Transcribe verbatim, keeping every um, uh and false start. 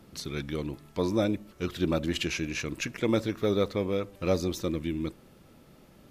z regionu Poznań, który ma dwieście sześćdziesiąt trzy kilometry kwadratowe. Razem stanowimy